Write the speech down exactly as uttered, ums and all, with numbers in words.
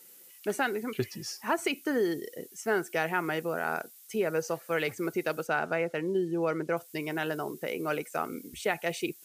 Men sen liksom, här sitter vi svenskar hemma i våra tv-soffor liksom, och tittar på så här, vad heter det, nyår med drottningen eller någonting och liksom käkar chips